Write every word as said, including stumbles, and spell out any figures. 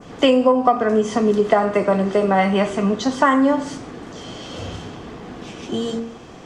Tengo un compromiso militante con el tema desde hace muchos años y